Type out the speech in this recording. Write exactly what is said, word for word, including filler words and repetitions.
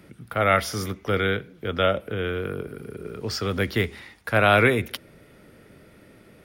kararsızlıkları ya da e, o sıradaki kararı etki